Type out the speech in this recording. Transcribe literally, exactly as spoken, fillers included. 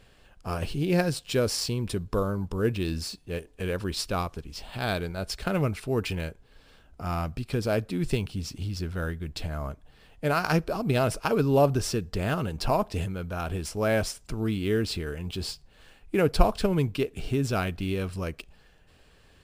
Uh, he has just seemed to burn bridges at, at every stop that he's had, and that's kind of unfortunate uh, because I do think he's he's a very good talent. And I, I, I'll be honest, I would love to sit down and talk to him about his last three years here and just, you know, talk to him and get his idea of like,